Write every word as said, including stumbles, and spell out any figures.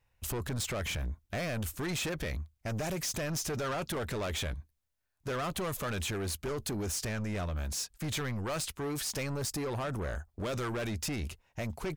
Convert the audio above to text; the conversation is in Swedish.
full construction, and free shipping, and that extends to their outdoor collection. Their outdoor furniture is built to withstand the elements, featuring rust-proof stainless steel hardware, weather-ready teak, and quick